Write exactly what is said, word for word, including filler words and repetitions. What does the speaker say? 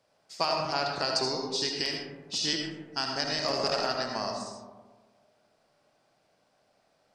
Farm had cattle, chicken, sheep, and many other animals.